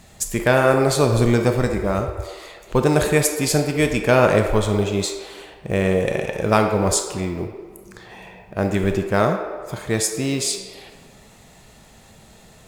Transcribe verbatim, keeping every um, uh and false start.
Στικά να σας το θέσω λίγο διαφορετικά. Πότε να χρειαστείς αντιβιωτικά εφόσον έχεις ε, δάγκωμα σκύλου. Αντιβιωτικά θα χρειαστείς